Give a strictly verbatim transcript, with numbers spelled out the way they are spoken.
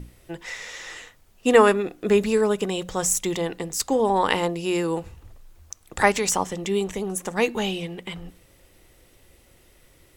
You know, maybe you're like an A plus student in school and you pride yourself in doing things the right way and, and